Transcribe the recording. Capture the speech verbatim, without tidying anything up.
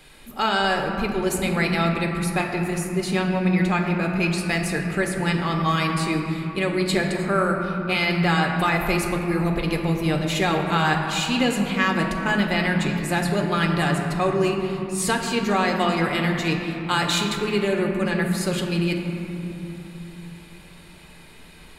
Uh, people listening right now, a bit of perspective. This this young woman you're talking about, Paige Spencer, Chris went online to you know reach out to her, and uh, via Facebook we were hoping to get both of you on the show. Uh, she doesn't have a ton of energy, because that's what Lyme does. It totally sucks you dry of all your energy. Uh, she tweeted out or put on her social media